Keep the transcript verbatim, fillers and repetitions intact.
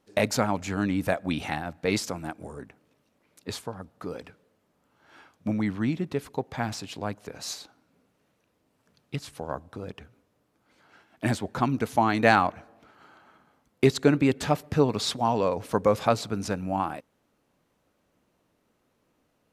exile journey that we have based on that word is for our good. When we read a difficult passage like this, it's for our good. And as we'll come to find out, it's going to be a tough pill to swallow for both husbands and wives.